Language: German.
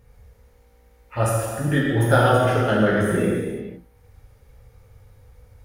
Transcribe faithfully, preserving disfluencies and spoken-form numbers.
Hast du den Osterhasen schon einmal gesehen?